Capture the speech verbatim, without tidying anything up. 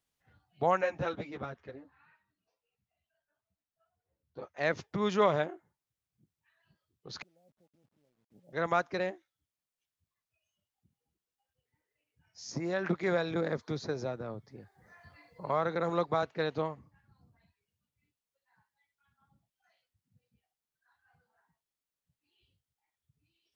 bond enthalpy की बात करें तो एफ टू जो है उसकी अगर हम बात करें सी एल टू की वैल्यू एफ टू से ज्यादा होती है, और अगर हम लोग बात करें तो